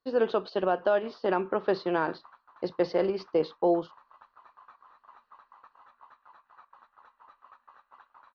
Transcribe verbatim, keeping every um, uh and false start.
Els membres dels observatoris seran professionals, especialistes o usuaris.